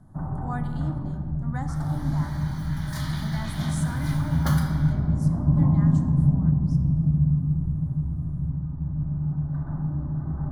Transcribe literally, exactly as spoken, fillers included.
Toward evening, the rest came back, and as the sun waned, they resumed their natural forms.